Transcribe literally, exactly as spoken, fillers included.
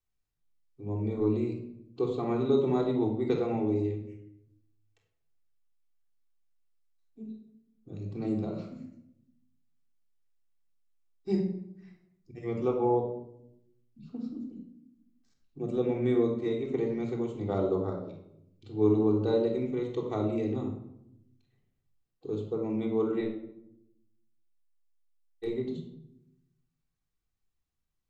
तो मम्मी बोली, तो समझ लो तुम्हारी भूख भी खत्म हो गई है। बस इतना ही था। नहीं मतलब वो मतलब मम्मी बोलती है कि फ्रिज में से कुछ निकाल लो खा के। तो गोलू बोलता है लेकिन फ्रिज तो खाली है ना। तो उस पर मम्मी बोल रही है कि तो